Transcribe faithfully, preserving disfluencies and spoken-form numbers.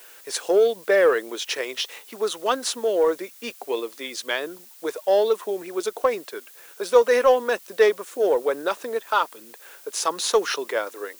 His whole bearing was changed. He was once more the equal of these men, with all of whom he was acquainted, as though they had all met the day before, when nothing had happened, at some social gathering.